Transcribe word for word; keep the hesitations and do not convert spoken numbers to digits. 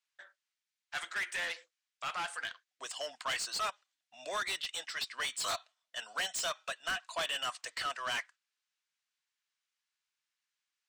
Have a great day. Bye-bye for now. With home prices up, mortgage interest rates up, and rents up, but not quite enough to counteract